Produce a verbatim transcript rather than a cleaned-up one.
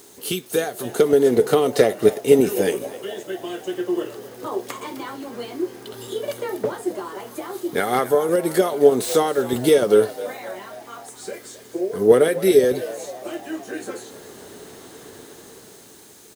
Keep that from coming into contact with anything. Oh, and now you'll win? Even if there was a God, I doubt he... Now, I've already got one soldered together. And what I did...